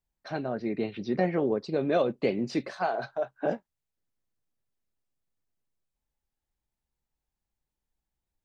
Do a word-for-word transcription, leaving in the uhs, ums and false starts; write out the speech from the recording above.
看到这个电视剧，但是我这个没有点进去看。